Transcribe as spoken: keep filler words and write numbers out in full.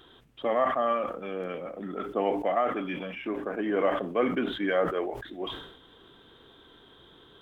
بصراحة التوقعات اللي نشوفها هي راح تظل بالزيادة